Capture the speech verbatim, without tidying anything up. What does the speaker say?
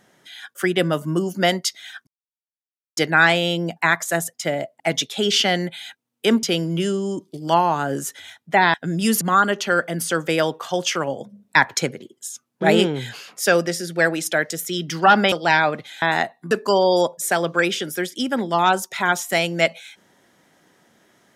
freedom of movement, denying access to education, implementing new laws that use, monitor, and surveil cultural activities, right? Mm. So this is where we start to see drumming allowed at musical celebrations. There's even laws passed saying that